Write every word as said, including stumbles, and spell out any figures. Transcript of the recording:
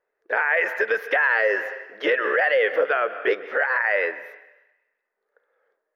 Eyes to the skies, get ready for the big prize.